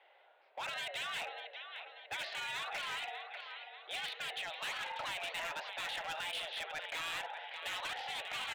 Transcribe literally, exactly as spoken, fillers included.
What are they doing? They're saying, oh God, you spent your life claiming to have a special relationship with God. Now let's see if God